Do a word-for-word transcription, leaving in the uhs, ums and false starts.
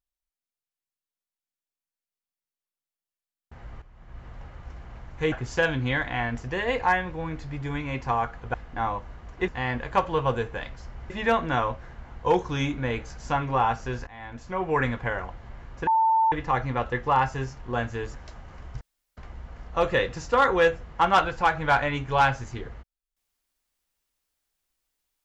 Hey, Seven here, and today I am going to be doing a talk about now if, and a couple of other things. If you don't know, Oakley makes sunglasses and snowboarding apparel. Today I'm going to be talking about their glasses, lenses. Okay, to start with, I'm not just talking about any glasses here.